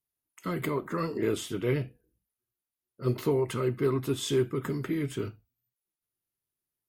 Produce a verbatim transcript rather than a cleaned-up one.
I got drunk yesterday and thought I built a supercomputer.